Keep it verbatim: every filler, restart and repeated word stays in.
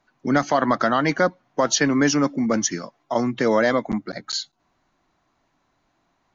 Una forma canònica pot ser només una convenció, o un teorema complex.